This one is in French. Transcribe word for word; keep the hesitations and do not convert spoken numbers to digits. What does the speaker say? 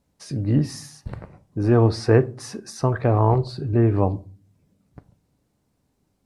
dix zéro sept cent quarante Les Vents